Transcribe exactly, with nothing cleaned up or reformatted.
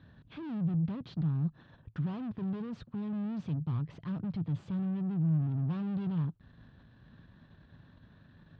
Henry the Dutch doll dragged the little square music box out into the center of the room and wound it up.